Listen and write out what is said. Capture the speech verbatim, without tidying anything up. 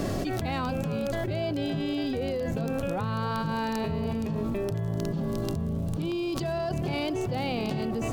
He counts each penny is a crime. He just can't stand to